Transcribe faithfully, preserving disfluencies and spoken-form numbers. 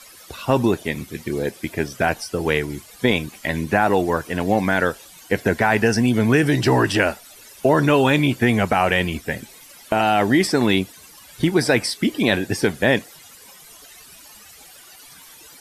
publican to do it because that's the way we think, and that'll work. And it won't matter if the guy doesn't even live in Georgia or know anything about anything. Uh, recently, he was like speaking at this event.